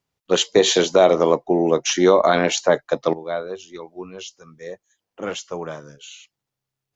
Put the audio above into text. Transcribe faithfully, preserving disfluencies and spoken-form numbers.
Les peces d'art de la col·lecció han estat catalogades i algunes també restaurades.